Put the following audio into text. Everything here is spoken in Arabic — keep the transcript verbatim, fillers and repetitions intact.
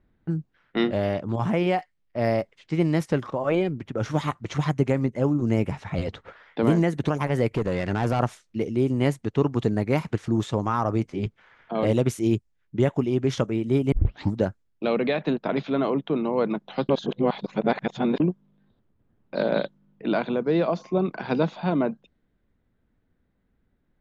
مم. آه، مهيأ. آه، تبتدي الناس تلقائيا بتبقى شوف ح- بتشوف حد جامد قوي وناجح في حياته. ليه تمام. الناس بتروح لحاجه زي كده؟ يعني انا عايز اعرف ليه ليه الناس بتربط النجاح بالفلوس. هو معاه عربيه ايه؟ آه، هقول لابس ايه؟ بياكل ايه؟ بيشرب ايه؟ ليه ليه بتشوف ده؟ لو رجعت للتعريف اللي انا قلته ان هو انك تحط صوره واحده فده هتسند. آه، الاغلبيه اصلا هدفها مادي.